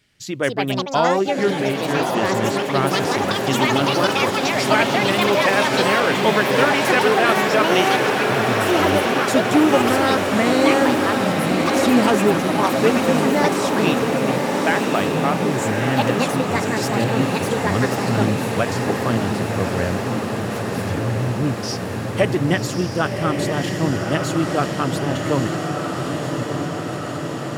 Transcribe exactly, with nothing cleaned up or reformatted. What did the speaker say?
See, by bringing all your major business processes into one workflow, slashing manual tasks and errors, over thirty-seven thousand companies. So do the math, man. See how you pop into NetSuite. Backlight copies and one-of-a-kind flexible financing program. Weeks. Head to netsuite dot com slash Conan. netsuite dot com slash Conan.